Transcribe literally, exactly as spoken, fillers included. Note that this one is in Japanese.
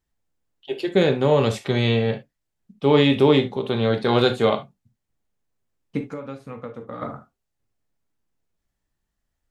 結局、脳の仕組み、どういう、どういうことにおいて俺たちは結果を出すのかとか、